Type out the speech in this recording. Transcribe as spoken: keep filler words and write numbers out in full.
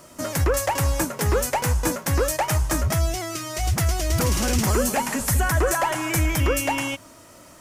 तोहर मंडक सजाई